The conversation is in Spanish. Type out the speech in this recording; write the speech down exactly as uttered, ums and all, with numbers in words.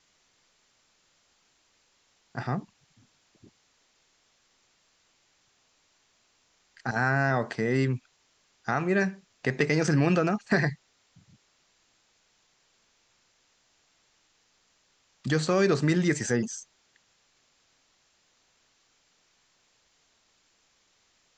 Ajá. Ah, ok. Ah, mira, qué pequeño es el mundo, ¿no? Yo soy dos mil dieciséis.